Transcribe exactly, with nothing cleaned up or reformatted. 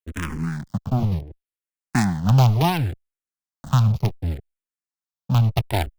อ่ามาสักครู่อ่าเรามองว่าความสุขเนี่ยมันประกอบ